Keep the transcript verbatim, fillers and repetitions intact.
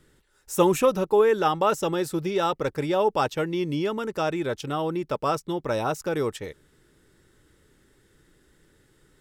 સંશોધકોએ લાંબા સમય સુધી આ પ્રક્રિયાઓ પાછળની નિયમનકારી રચનાઓની તપાસનો પ્રયાસ કર્યો છે.